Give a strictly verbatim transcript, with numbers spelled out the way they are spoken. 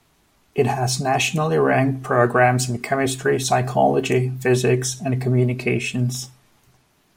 It has nationally ranked programs in chemistry, psychology, physics, and communications.